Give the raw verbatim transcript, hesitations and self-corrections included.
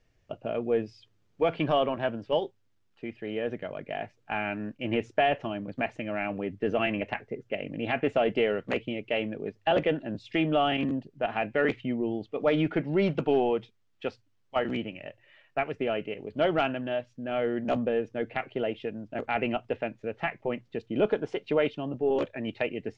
I was working hard on Heaven's Vault two, three years ago, I guess, and in his spare time was messing around with designing a tactics game. And he had this idea of making a game that was elegant and streamlined, that had very few rules, but where you could read the board just by reading it. That was the idea. It was no randomness, no numbers, no calculations, no adding up defensive attack points. Just you look at the situation on the board and you take your decision.